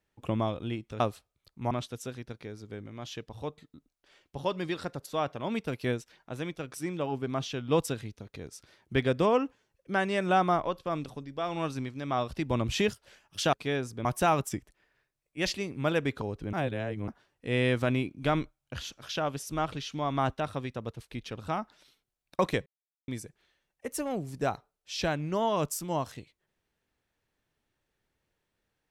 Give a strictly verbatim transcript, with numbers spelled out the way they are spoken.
כלומר, להתרכז. מה שאתה צריך להתרכז, ובמה שפחות פחות מביא לך את התשואה, אתה לא מתרכז, אז הם מתרכזים לרוב במה שלא צריך להתרכז. בגדול, מעניין למה, עוד פעם, אנחנו דיברנו על זה מבנה מערכתי, בוא נמשיך. עכשיו, להתרכז במועצה ארצית. יש לי מלא ביקורות בין האלה, ואני גם עכשיו אשמח לשמוע מה אתה חווית בתפקיד שלך. אוקיי, מזה. עצם העובדה שהנוער עצמו, אחי,